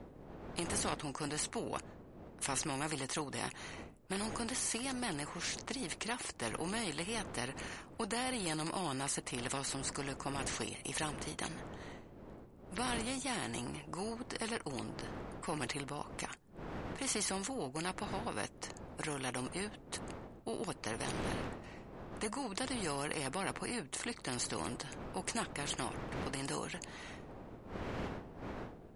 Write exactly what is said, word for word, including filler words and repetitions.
Inte så att hon kunde spå, fast många ville tro det, men hon kunde se människors drivkrafter och möjligheter och därigenom ana sig till vad som skulle komma att ske i framtiden. Varje gärning, god eller ond, kommer tillbaka. Precis som vågorna på havet rullar de ut och återvänder. Det goda du gör är bara på utflykt en stund och knackar snart på din dörr.